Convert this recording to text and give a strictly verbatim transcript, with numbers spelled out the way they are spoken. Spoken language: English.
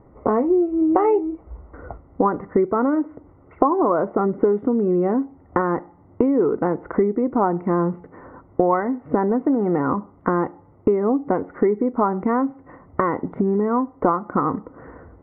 Bye. Bye. Want to creep on us? Follow us on social media at Ew, That's Creepy Podcast, or send us an email at Ew, That's Creepy Podcast at gmail dot com.